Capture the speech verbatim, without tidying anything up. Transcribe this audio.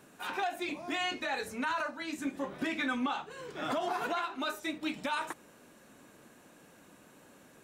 Because he big, that is not a reason for bigging him up. Don't flop must think we dox.